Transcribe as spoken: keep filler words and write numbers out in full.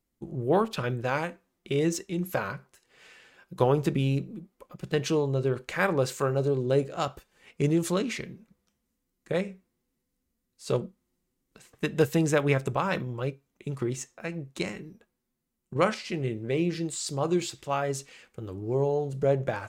wartime, that is in fact going to be a potential another catalyst for another leg up in inflation. Okay, so th- the things that we have to buy might increase again. Russian invasion smothers supplies from the world's breadbasket.